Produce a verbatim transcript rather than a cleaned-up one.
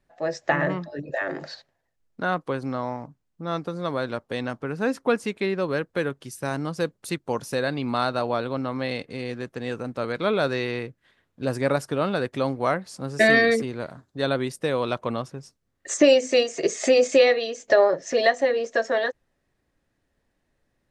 pues No, tanto, digamos. no, pues no. No, entonces no vale la pena. Pero ¿sabes cuál sí he querido ver? Pero quizá, no sé si por ser animada o algo, no me he detenido tanto a verla. La de las guerras clon, la de Clone Wars. No sé si, Mm, si la, ya la viste o la conoces. sí, sí, sí, sí, sí he visto, sí las he visto, son las